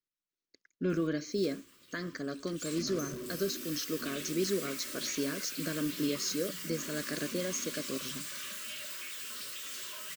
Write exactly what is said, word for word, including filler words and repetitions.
L'orografia tanca la conca visual a dos punts locals i visuals parcials de l'ampliació des de la carretera C catorze.